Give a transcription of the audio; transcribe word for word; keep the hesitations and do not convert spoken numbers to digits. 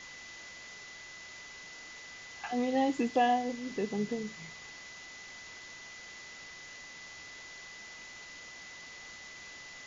Ah, mira, eso está interesante.